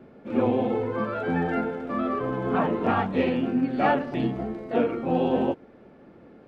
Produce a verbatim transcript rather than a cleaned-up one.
Blå. Alla änglar sitter på